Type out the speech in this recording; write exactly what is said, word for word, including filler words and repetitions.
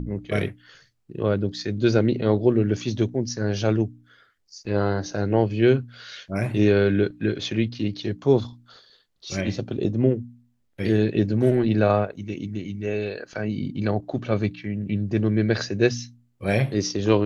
Donc, euh, Ouais. ouais, donc c'est deux amis. Et en gros, le, le fils de Comte, c'est un jaloux. C'est un, c'est un envieux. Ouais. Et euh, le, le, celui qui est, qui est pauvre, qui s- il Ouais. s'appelle Edmond. Et Oui. Edmond, il a, il est, il est, il est, enfin, il, il est en couple avec une, une dénommée Mercedes. Ouais. Et c'est genre